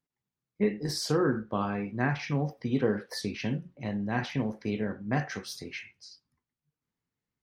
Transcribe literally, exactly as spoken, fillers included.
It is served by National Theatre Station and National Theatre Metro stations.